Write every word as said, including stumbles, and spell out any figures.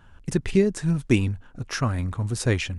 It appeared to have been a trying conversation.